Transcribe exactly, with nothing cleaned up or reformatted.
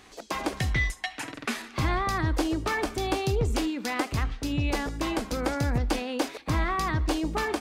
Happy birthday, Z-Rack. Happy, happy birthday. Happy birthday.